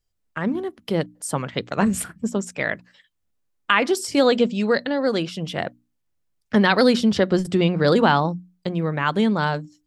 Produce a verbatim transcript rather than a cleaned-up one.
I'm going to get so much hate for that. I'm so scared. I just feel like if you were in a relationship and that relationship was doing really well and you were madly in love